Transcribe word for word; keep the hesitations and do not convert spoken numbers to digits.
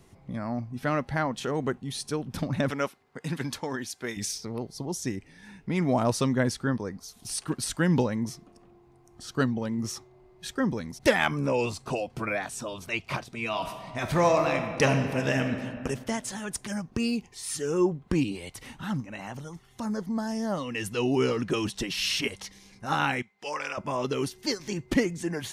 You know, you found a pouch, oh, but you still don't have enough inventory space, so we'll, so we'll see. Meanwhile, some guy scrimblings, scr scrimblings, scrimblings, scrimblings. Damn those corporate assholes, they cut me off. After all I've done for them. But if that's how it's gonna be, so be it. I'm gonna have a little fun of my own as the world goes to shit. I boarded up all those filthy pigs in a